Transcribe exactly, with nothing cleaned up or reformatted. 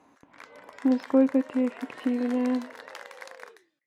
насколько ты эффективная